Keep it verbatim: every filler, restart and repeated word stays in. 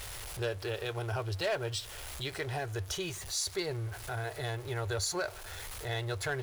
that uh, when the hub is damaged, you can have the teeth spin uh, and you know they'll slip, and you'll turn